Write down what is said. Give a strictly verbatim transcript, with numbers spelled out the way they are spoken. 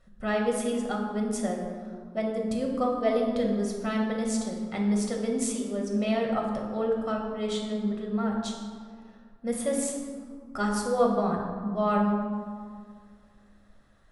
Privacies of Windsor. When the Duke of Wellington was Prime Minister and Mister Vincy was Mayor of the Old Corporation in Middlemarch, Missus Casaubon, born